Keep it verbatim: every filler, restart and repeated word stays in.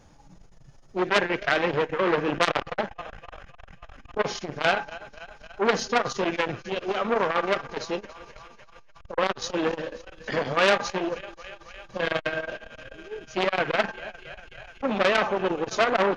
يبرك عليه، يدعو له بالبركة والشفاء، ويستغسل من يأمره أن يغتسل ويغسل ويغسل ثيابه، ثم يأخذ الغسالة